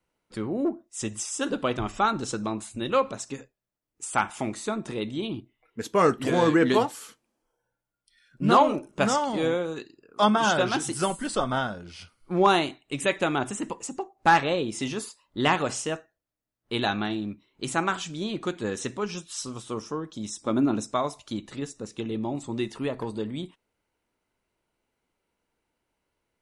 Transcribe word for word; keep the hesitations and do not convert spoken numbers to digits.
Who, c'est difficile de pas être un fan de cette bande dessinée-là parce que ça fonctionne très bien. Mais c'est pas un trop un rip-off? Le... Non, non, parce non. que... Hommage, c'est... disons plus hommage. Ouais, exactement. Tu sais, c'est pas, c'est pas pareil, c'est juste la recette est la même. Et ça marche bien, écoute, c'est pas juste Silver Surfer qui se promène dans l'espace pis qui est triste parce que les mondes sont détruits à cause de lui.